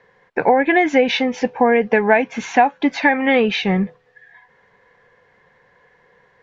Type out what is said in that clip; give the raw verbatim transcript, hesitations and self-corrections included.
The organization supported the right to self-determination.